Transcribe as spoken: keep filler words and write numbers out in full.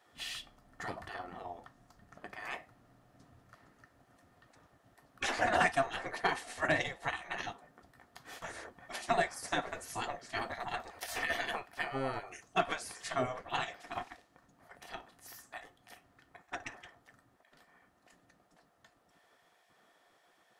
Shh, drop downhill. Okay. I feel like I'm gonna frame right now. I feel like seven songs going on. Come on. I was strobe like, oh, for God's sake.